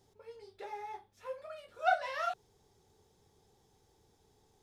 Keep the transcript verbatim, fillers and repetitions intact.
ไม่มีแกฉันก็ไม่มีเพื่อนแล้ว